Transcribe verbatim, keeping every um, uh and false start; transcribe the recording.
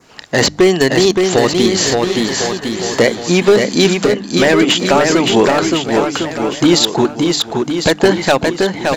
Explain the need for this, that even if the marriage doesn't work, this could this could better help better help